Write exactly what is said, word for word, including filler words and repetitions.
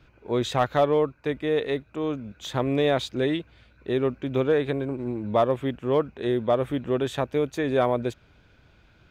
ওই শাখা রোড থেকে একটু সামনে আসলেই এই রোডটি ধরে এখানে বারো ফিট রোড, এই বারো ফিট রোডের সাথে হচ্ছে এই যে আমাদের